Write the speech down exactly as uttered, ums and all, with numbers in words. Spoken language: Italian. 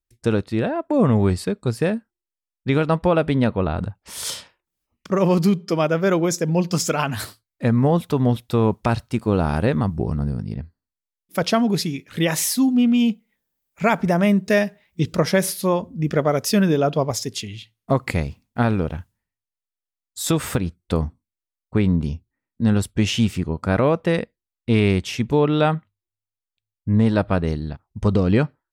te lo direi, ah, buono questo, e cos'è? Ricorda un po' la pigna colada. Provo tutto, ma davvero questa è molto strana. È molto molto particolare, ma buono, devo dire. Facciamo così, riassumimi rapidamente il processo di preparazione della tua pasta e ceci. Ok, allora, soffritto, quindi nello specifico carote e cipolla nella padella, un po' d'olio,